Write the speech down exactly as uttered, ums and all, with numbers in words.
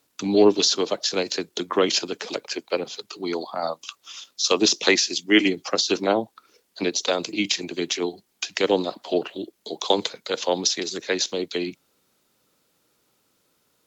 the more of us who are vaccinated, the greater the collective benefit that we all have. So this pace is really impressive now, and it's down to each individual to get on that portal or contact their pharmacy, as the case may be,